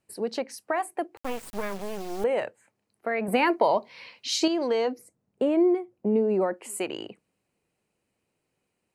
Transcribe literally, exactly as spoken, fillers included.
which express the place where we live. For example, she lives in New York City.